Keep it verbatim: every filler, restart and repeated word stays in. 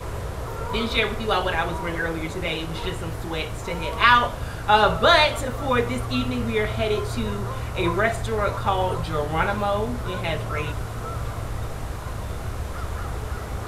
Didn't share with you all what I was wearing earlier today. It was just some sweats to head out. Uh, but for this evening, we are headed to a restaurant called Geronimo. It has great